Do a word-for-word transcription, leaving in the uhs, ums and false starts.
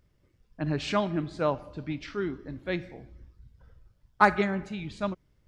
and has shown himself to be true and faithful. I guarantee you some